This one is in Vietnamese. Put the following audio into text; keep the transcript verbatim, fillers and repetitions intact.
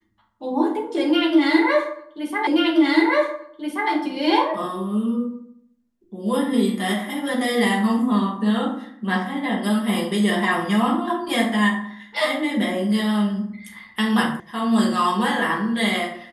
Ủa tính chuyện nhanh hả? Là sao lại nhanh hả? Là sao lại chuyện? Ừ, ủa thì tại thấy bên đây làm không hợp nữa, mà thấy là ngân hàng bây giờ hào nhoáng lắm nha ta. Thấy mấy bạn ờ, ăn mặc không rồi ngồi máy lạnh nè,